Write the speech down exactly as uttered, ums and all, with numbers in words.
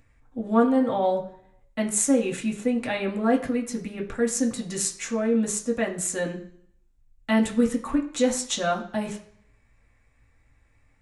one and all, and say if you think I am likely to be a person to destroy Mister Benson." And with a quick gesture, I